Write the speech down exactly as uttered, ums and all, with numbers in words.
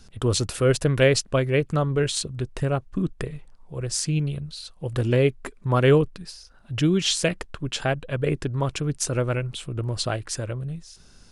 It was at first embraced by great numbers of the Therapeutae, or Essenians, of the Lake Mareotis, a Jewish sect which had abated much of its reverence for the Mosaic ceremonies.